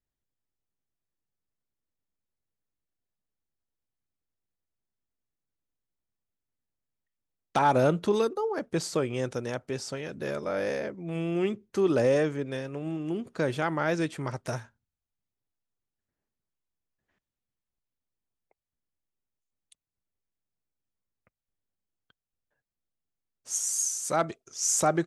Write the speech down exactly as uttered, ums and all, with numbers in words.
Tarântula não é peçonhenta, né? A peçonha dela é muito leve, né? Nun- Nunca, jamais vai te matar. Sabe, sabe